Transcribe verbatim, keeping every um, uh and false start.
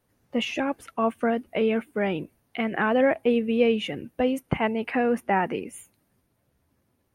The shops offered airframe and other aviation-based technical studies.